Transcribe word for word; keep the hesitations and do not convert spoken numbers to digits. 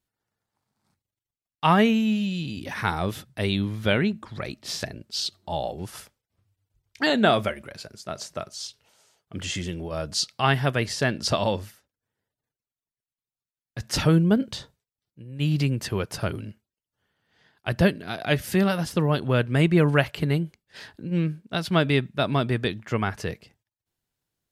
I have a very great sense of... Eh, no, a very great sense. That's that's. I'm just using words. I have a sense of atonement, needing to atone. I don't. I feel like that's the right word. Maybe a reckoning. Mm, that's might be a, that might be a bit dramatic.